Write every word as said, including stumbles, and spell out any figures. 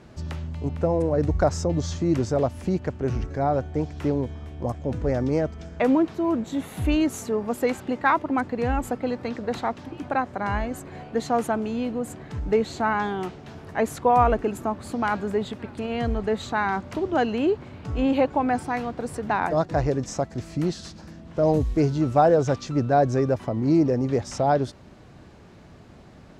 Então a educação dos filhos ela fica prejudicada, tem que ter um, um acompanhamento. É muito difícil você explicar para uma criança que ele tem que deixar tudo para trás, deixar os amigos, deixar a escola que eles estão acostumados desde pequeno, deixar tudo ali e recomeçar em outra cidade. É uma carreira de sacrifícios, então perdi várias atividades aí da família, aniversários.